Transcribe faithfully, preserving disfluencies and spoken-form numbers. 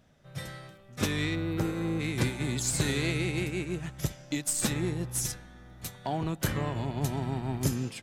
They say it sits on a country